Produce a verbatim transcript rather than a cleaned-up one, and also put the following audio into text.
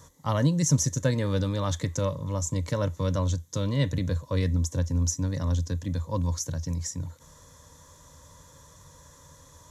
Ale nikdy som si to tak neuvedomil, až keď to vlastne Keller povedal, že to nie je príbeh o jednom stratenom synovi, ale že to je príbeh o dvoch stratených synoch.